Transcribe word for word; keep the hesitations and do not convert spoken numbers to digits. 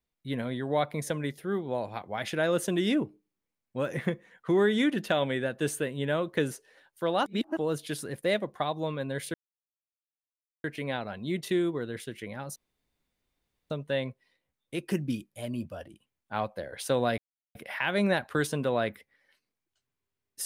you know, you're walking somebody through, well, how, why should I listen to you? What, who are you to tell me that this thing, you know, because for a lot of people, it's just, if they have a problem and they're searching out on YouTube or they're searching out something, it could be anybody out there. So like having that person to like